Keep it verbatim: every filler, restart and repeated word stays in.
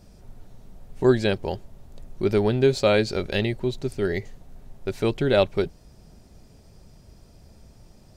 For example, with a window size of n equals to three, the filtered output